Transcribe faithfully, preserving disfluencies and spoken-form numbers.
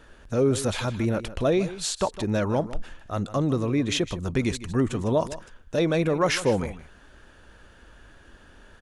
Those that had been at play stopped in their romp, and under the leadership of the biggest brute of the lot, they made a rush for me.